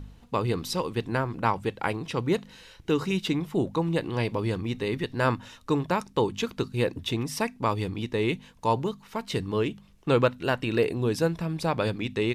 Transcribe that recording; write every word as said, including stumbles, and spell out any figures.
Bảo hiểm xã hội Việt Nam Đào Việt Ánh cho biết, từ khi chính phủ công nhận Ngày Bảo hiểm y tế Việt Nam, công tác tổ chức thực hiện chính sách bảo hiểm y tế có bước phát triển mới. Nổi bật là tỷ lệ người dân tham gia bảo hiểm y tế